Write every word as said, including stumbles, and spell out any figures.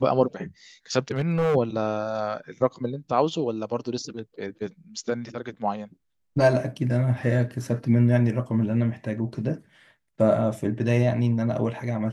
بقى مربح؟ كسبت منه ولا الرقم اللي انت عاوزه، ولا برضه لسه بت- بت- بت- مستني تارجت معين؟ لا لا اكيد انا الحقيقه كسبت منه يعني الرقم اللي انا محتاجه كده. ففي البدايه يعني ان انا اول حاجه